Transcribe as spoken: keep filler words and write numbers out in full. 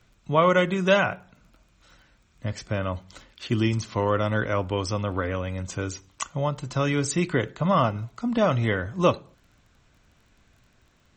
Why would I do that? Next panel. She leans forward on her elbows on the railing and says, I want to tell you a secret. Come on, come down here. Look.